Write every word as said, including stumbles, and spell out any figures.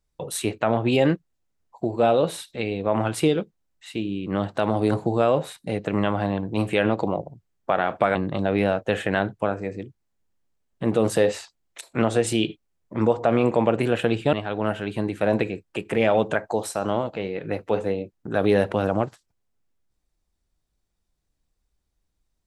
si estamos bien juzgados, eh, vamos al cielo. Si no estamos bien juzgados, eh, terminamos en el infierno como para pagar en, en la vida terrenal, por así decirlo. Entonces, no sé si vos también compartís la religión, ¿es alguna religión diferente que, que crea otra cosa, ¿no? Que después de la vida después de la muerte.